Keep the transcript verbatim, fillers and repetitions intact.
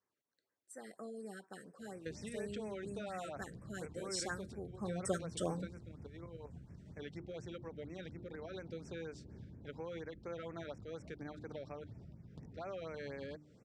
在欧亚板块与非英美板块的相互碰撞中， El equipo así lo proponía, el equipo rival, entonces el juego directo era una de las cosas que teníamos que trabajar. Claro, eh,